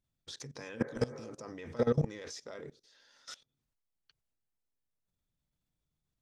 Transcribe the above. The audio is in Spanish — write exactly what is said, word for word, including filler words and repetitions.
pues, que también, también para los universitarios.